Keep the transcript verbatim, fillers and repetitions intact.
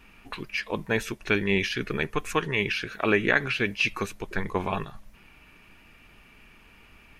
uczuć, od najsubtelniejszych do najpotworniejszych, ale jakże dziko spotęgowana.